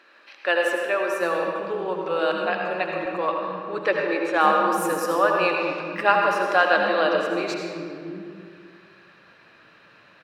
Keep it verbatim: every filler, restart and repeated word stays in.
Kada se preuzeo klub nakon nekoliko utakmica u sezoni, kakva su tada bila razmišljanja?